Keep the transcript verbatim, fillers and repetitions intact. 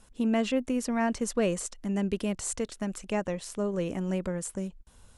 He measured these around his waist and then began to stitch them together slowly and laboriously.